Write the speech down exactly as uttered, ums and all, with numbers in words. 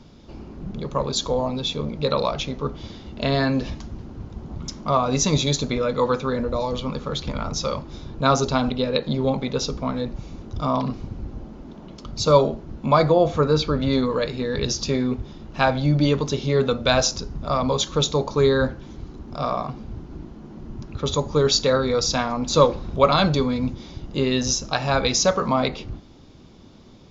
you'll probably score on this. You'll get a lot cheaper. And uh, these things used to be like over three hundred dollars when they first came out, so now's the time to get it. You won't be disappointed. Um, so my goal for this review right here is to have you be able to hear the best, uh, most crystal clear, uh, crystal clear stereo sound. So what I'm doing is I have a separate mic